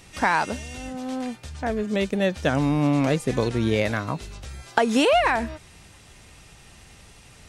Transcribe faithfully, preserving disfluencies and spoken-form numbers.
crab? Uh, I was making it, um, I say about a year now. A year?